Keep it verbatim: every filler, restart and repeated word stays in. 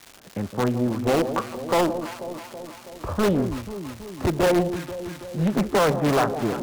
And for you woke folks, please, today, you can start to do like this.